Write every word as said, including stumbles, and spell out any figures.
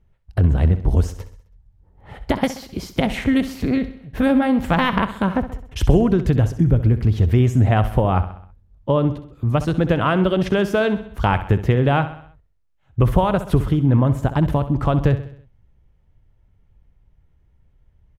an seine Brust. »Das ist der Schlüssel für mein Fahrrad«, sprudelte das überglückliche Wesen hervor. »Und was ist mit den anderen Schlüsseln?« fragte Tilda. Bevor das zufriedene Monster antworten konnte,